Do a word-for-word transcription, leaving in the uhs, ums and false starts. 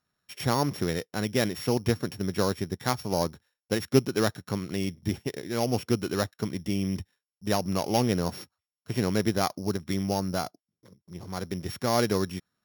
charm to it. And again, it's so different to the majority of the catalogue that it's good that the record company, de- almost good that the record company deemed the album not long enough, because, you know, maybe that would have been one that, you know, might have been discarded or